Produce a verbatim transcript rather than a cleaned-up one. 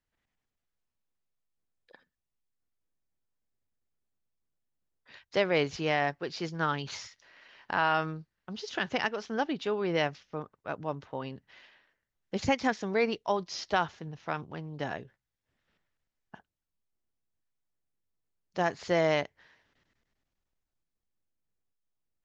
There is, yeah, which is nice. Um, I'm just trying to think. I got some lovely jewelry there from at one point. They tend to have some really odd stuff in the front window. That's it.